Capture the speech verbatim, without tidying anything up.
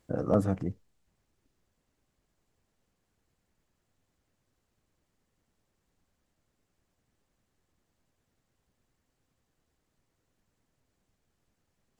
الازهر ليه؟